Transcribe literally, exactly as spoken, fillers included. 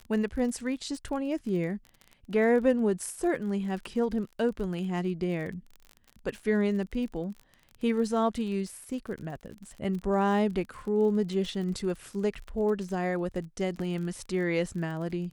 When the prince reached his twentieth year, Garabin would certainly have killed him openly had he dared, but fearing the people, he resolved to use secret methods, and bribed a cruel magician to afflict poor Desire with a deadly and mysterious malady.